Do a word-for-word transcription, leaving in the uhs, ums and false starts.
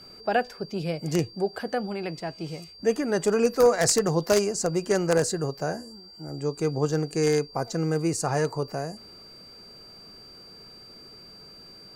परत होती है जी, वो खत्म होने लग जाती है। देखिए नेचुरली तो एसिड होता ही है, सभी के अंदर एसिड होता है जो कि भोजन के पाचन में भी सहायक होता है।